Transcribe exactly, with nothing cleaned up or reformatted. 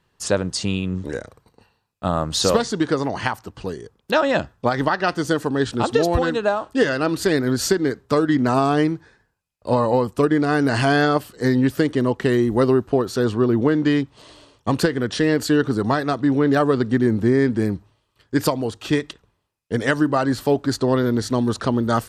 seventeen. Yeah. Um, so especially because I don't have to play it. No, yeah. Like if I got this information this I'm just morning, pointing it out. Yeah, and I'm saying it was sitting at thirty-nine or, or thirty-nine and a half, and you're thinking, okay, weather report says really windy. I'm taking a chance here because it might not be windy. I'd rather get in then than it's almost kick, and everybody's focused on it, and this number's coming down.